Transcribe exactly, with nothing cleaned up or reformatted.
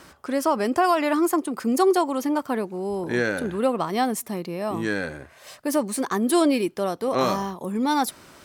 그래서 멘탈 관리를 항상 좀 긍정적으로 생각하려고 예. 좀 노력을 많이 하는 스타일이에요. 예. 그래서 무슨 안 좋은 일이 있더라도 어. 아 얼마나